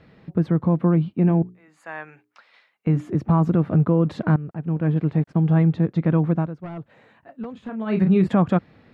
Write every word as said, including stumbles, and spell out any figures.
his recovery, you know, is um is is positive and good, and I've no doubt it'll take some time to, to get over that as well. Uh, Lunchtime Live at Newstalk dot com.